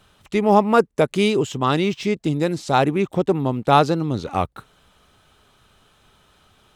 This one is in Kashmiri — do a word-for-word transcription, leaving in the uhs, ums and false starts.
تہِ محمد تقی عثمانی چھِ تہنٛدٮ۪ن ساروِی کھۄتہٕ ممتازن منٛز اکھ۔